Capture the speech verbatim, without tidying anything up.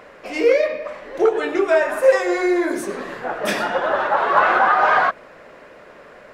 Qui pour une nouvelle séance.